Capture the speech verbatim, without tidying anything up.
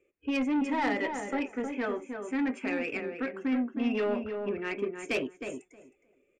He is interred at Cypress Hills Cemetery in Brooklyn, New York, United States.